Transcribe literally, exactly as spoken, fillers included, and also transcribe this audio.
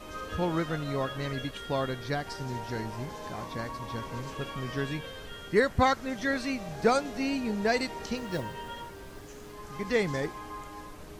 Pearl River, New York. Miami Beach, Florida. Jackson, New Jersey. God, Jackson, check in. Clifton, New Jersey. Deer Park, New Jersey. Dundee, United Kingdom. Good day, mate.